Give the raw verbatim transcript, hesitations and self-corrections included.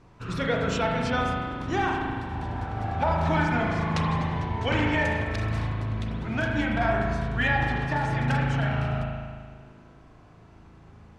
You still got those shotgun shells? Yeah! Pop Quiznos! What do you get? When lithium batteries react to potassium nitrate,